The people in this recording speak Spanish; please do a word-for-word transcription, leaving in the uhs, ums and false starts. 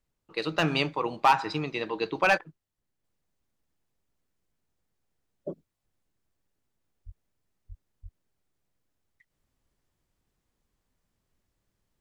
que eso también por un pase, ¿sí me entiendes? Porque tú para...